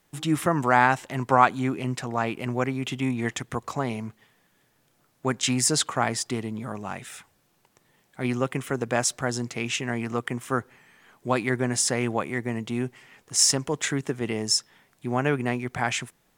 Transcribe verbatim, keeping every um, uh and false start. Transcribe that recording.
you from wrath and brought you into light. And what are you to do? You're to proclaim what Jesus Christ did in your life. Are you looking for the best presentation? Are you looking for what you're going to say, what you're going to do? The simple truth of it is, you want to ignite your passion